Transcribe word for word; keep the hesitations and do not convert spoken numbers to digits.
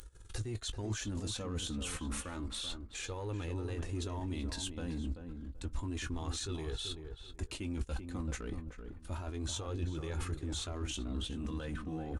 To the expulsion of the Saracens from France, Charlemagne led his army into Spain to punish Marsilius, the king of that country, for having sided with the African Saracens in the late war.